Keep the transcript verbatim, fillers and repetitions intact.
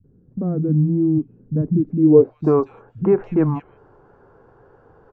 Father knew that if he was to give him